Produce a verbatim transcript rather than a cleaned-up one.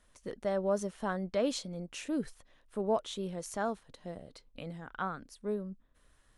that there was a foundation in truth for what she herself had heard in her aunt's room.